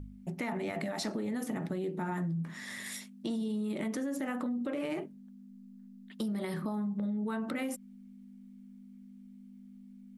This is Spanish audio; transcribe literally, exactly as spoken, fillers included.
este, a medida que vaya pudiendo se la puedo ir pagando. Y entonces se la compré y me la dejó un buen precio.